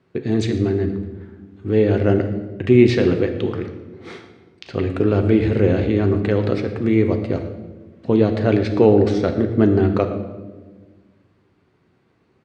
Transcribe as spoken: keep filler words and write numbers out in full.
ensimmäinen V R:n dieselveturi. Se oli kyllä vihreä, hieno, keltaiset viivat ja pojat hälis koulussa, että nyt mennään katsomaan.